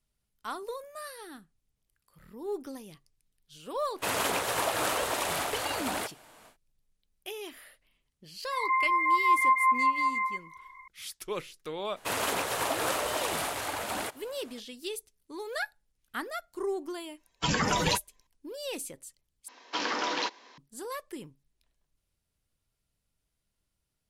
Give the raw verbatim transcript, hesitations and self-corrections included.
А луна круглая, желтая, блинчик. Эх, жалко, месяц не виден. Что-что? В небе же есть луна, она круглая. Есть месяц золотым.